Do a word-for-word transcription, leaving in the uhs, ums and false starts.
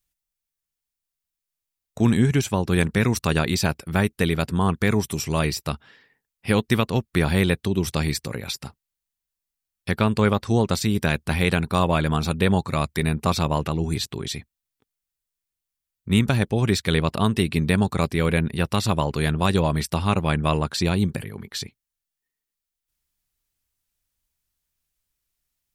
Kun Yhdysvaltojen perustajaisät väittelivät maan perustuslaista, he ottivat oppia heille tutusta historiasta. He kantoivat huolta siitä, että heidän kaavailemansa demokraattinen tasavalta luhistuisi. Niinpä he pohdiskelivat antiikin demokratioiden ja tasavaltojen vajoamista harvainvallaksi ja imperiumiksi.